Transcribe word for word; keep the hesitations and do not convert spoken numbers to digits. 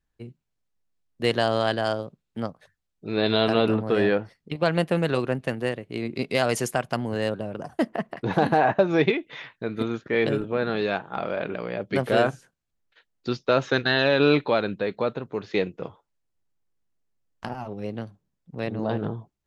sí, de lado a lado, no, No, no, no es lo tartamudear. tuyo. Igualmente me logro entender y, y- y a veces tartamudeo, la verdad. ¿Sí? Entonces, ¿qué dices? Bueno, ya, a ver, le voy a No, picar. pues, Tú estás en el cuarenta y cuatro por ciento. ah, bueno, bueno, bueno. Bueno.